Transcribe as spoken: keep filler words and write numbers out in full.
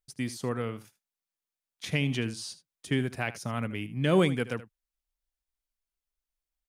these sort of changes to the taxonomy, knowing that they're